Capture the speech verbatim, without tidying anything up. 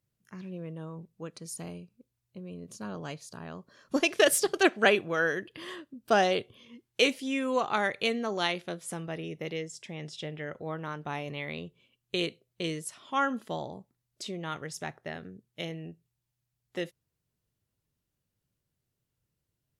I don't even know what to say. I mean, it's not a lifestyle. Like, that's not the right word. But if you are in the life of somebody that is transgender or non-binary, it is harmful to not respect them in the